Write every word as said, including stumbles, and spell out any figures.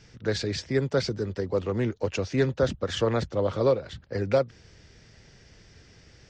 de seiscientas setenta y cuatro mil ochocientas personas trabajadoras. El dato